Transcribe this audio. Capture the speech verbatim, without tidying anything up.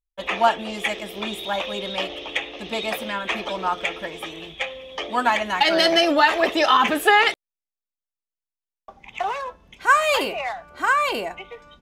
Like, what music is least likely to make the biggest amount of people not go crazy? We're not in that group. And then they went with the opposite? Hello? Hi. Hi. This is